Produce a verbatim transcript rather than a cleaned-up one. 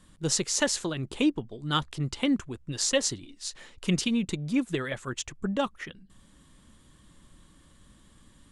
The successful and capable, not content with necessities, continue to give their efforts to production.